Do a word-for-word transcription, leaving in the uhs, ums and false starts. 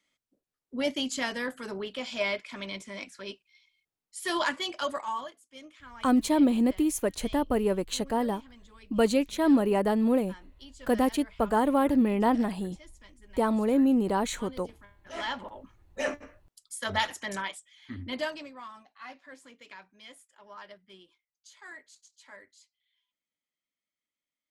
with each other for the week ahead coming into the next week. So I think overall it's been kind of like आमच्या मेहनती स्वच्छता पर्यवेक्षकाला बजेटच्या मर्यादांमुळे कदाचित पगारवाढ मिळणार नाही, त्यामुळे मी निराश होतो. So that's been nice. Now don't get me wrong, I personally think I've missed a lot of the church church